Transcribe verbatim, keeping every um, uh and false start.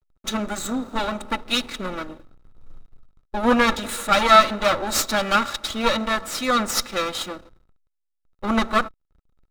Besuche und Begegnungen. Ohne die Feier in der Osternacht hier in der Zionskirche. Ohne Gott